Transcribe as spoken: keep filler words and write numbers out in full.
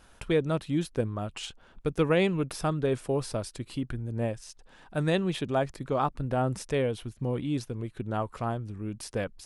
We had not used them much, but the rain would someday force us to keep in the nest, and then we should like to go up and down stairs with more ease than we could now climb the rude steps.